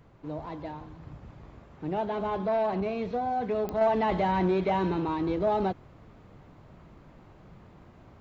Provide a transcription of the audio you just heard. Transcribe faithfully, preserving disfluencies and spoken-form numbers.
လောအတ္တမနောတဘာသောအနေသောဒုက္ခအနတ္တအနိဒမမနေသော